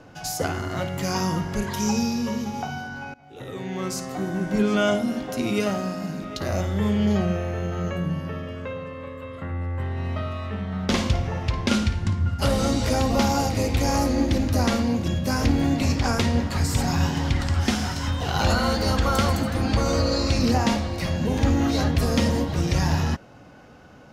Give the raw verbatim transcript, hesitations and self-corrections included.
Saat kau pergi, lemasku bila tiadamu. Engkau bagaikan bintang-bintang di angkasa, hanya mampu melihat kamu yang terbiar.